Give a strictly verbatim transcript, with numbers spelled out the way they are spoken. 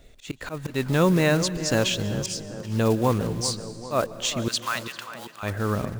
She coveted no man's possessions, and no woman's, but she was minded to hold by her own.